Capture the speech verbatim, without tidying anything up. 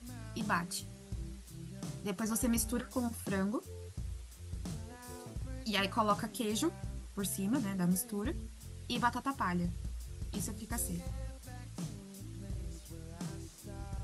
e bate. Depois você mistura com o frango. E aí coloca queijo por cima, né, da mistura. E batata palha. Isso fica seco.